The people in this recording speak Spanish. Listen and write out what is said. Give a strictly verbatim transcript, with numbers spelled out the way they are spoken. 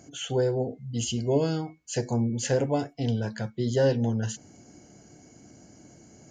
suevo visigodo se conserva en la capilla del monasterio.